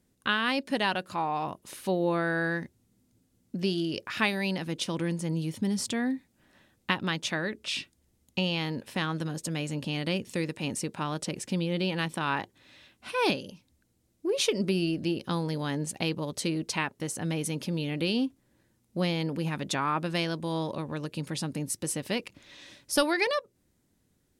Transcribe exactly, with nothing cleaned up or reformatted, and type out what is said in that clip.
I put out a call for the hiring of a children's and youth minister at my church and found the most amazing candidate through the Pantsuit Politics community. And I thought, hey, we shouldn't be the only ones able to tap this amazing community when we have a job available or we're looking for something specific. So we're going to